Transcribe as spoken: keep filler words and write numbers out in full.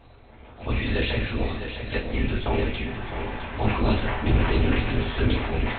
produisent à chaque jour sept mille deux cents voitures en cause du côté de semi-conducteurs.